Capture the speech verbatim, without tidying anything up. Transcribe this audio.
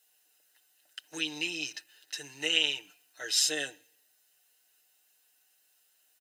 We need to name our sin.